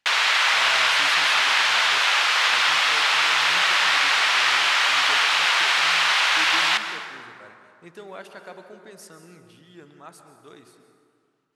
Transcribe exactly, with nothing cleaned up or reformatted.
Então eu acho que acaba compensando um dia, no máximo dois.